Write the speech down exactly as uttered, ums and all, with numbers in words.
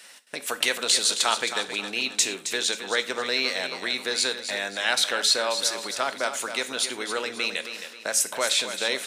I think forgiveness is a topic that we need to visit regularly and revisit and ask ourselves, if we talk about forgiveness, do we really mean it? That's the question today.